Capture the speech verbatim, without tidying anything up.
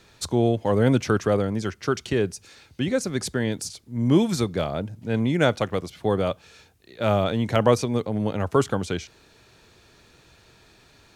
school, or they're in the church rather, and these are church kids, but you guys have experienced moves of God, and you and I have talked about this before about, uh, and you kind of brought something in our first conversation,